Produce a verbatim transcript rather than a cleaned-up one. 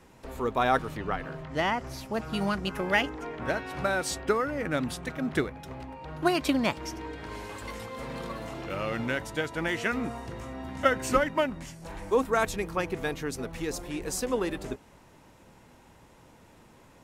For a biography writer. That's what you want me to write? That's my story, and I'm sticking to it. Where to next? Our next destination? Excitement! Both Ratchet and Clank adventures in the P S P assimilated to the